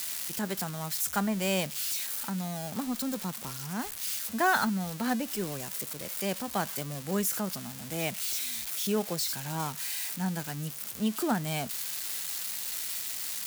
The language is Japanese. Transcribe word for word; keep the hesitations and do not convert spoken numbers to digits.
食べたのはふつかめで、あの、まあ、ほとんどパパがあのバーベキューをやってくれて、パパってもうボーイスカウトなので火起こしからなんだかに肉はね